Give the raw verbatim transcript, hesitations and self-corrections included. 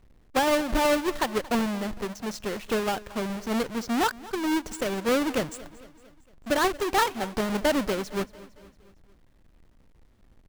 Well, well, you have your own methods, Mister Sherlock Holmes, and it was not for me to say a word against them. But I think I have done a better day's work.